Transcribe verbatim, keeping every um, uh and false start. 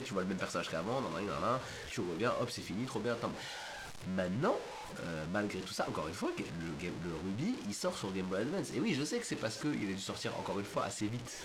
tu vois le même personnage qu'avant, nan, nan, nan, nan, tu reviens, hop, c'est fini, trop bien, attends. Maintenant, euh, malgré tout ça, encore une fois, le, game, le Ruby, il sort sur Game Boy Advance. Et oui, je sais que c'est parce qu'il a dû sortir, encore une fois, assez vite.